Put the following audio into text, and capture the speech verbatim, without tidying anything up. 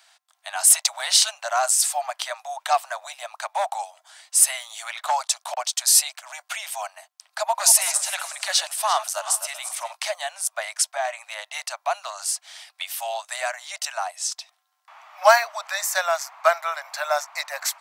in a situation that has former Kiambu Governor William Kabogo saying he will go to court to seek reprieve on. Kabogo says telecommunication firms are stealing from Kenyans by expiring their data bundles before they are utilized. Why would they sell us bundle and tell us it expires?